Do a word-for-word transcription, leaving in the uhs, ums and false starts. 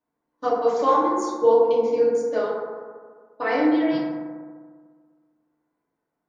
Her performance work includes the pioneering